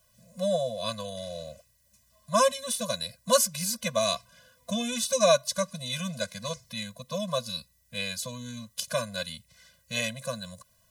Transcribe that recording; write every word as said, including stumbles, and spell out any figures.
もうあの周りの人がねまず気づけばこういう人が近くにいるんだけどっていうことをまず、えー、そういう機関なり、えー、みかんでも